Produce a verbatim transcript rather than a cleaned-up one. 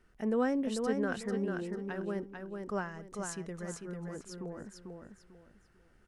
And though I understood, though I understood not her meaning, I went, I went glad, glad to see the Red Room once more.